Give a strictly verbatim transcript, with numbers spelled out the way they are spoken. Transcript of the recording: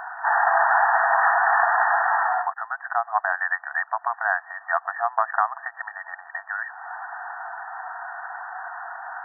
Bakanlık çıkan haberlere göre Papa Francis yaklaşan başkanlık seçimiyle çelişkili görüyor.